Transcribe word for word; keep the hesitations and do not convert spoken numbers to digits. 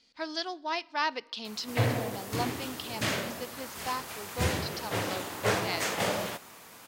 Her little white rabbit came to meet her in a lumping canter as if his back were going to tell her over her head.